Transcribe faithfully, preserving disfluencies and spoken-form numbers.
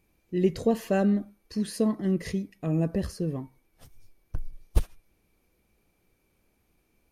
Les trois femmes, poussant un cri en l'apercevant.